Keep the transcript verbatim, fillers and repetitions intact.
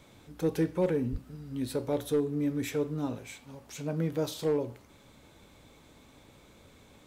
do tej pory nie za bardzo umiemy się odnaleźć, no, przynajmniej w astrologii.